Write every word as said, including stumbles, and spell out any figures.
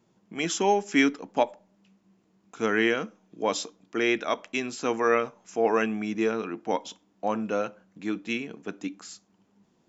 Miso-filled pop career was played up in several foreign media reports on the guilty verdicts